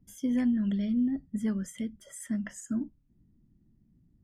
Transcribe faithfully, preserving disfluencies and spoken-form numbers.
Suzanne Lenglen, zéro sept, cinq cents.